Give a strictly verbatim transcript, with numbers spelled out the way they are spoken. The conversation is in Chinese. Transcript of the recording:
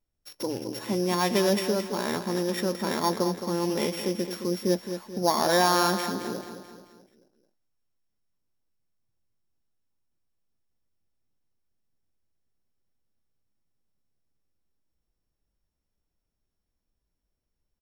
总参加这个社团，然后那个社团，然后跟朋友没事就出去玩啊什么的。